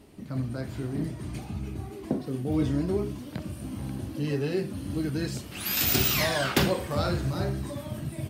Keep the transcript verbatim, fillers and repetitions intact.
Coming back through here. So the boys are into it. Yeah, there. Look at this. Oh, what pros, mate.